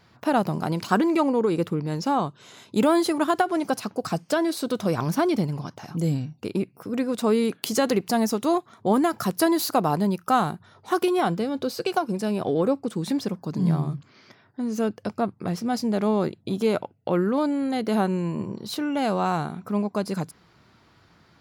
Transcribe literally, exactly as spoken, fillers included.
화폐라던가 아니면 다른 경로로 이게 돌면서 이런 식으로 하다 보니까 자꾸 가짜뉴스도 더 양산이 되는 것 같아요. 네. 그리고 저희 기자들 입장에서도 워낙 가짜뉴스가 많으니까 확인이 안 되면 또 쓰기가 굉장히 어렵고 조심스럽거든요. 음. 그래서 아까 말씀하신 대로 이게 언론에 대한 신뢰와 그런 것까지 같이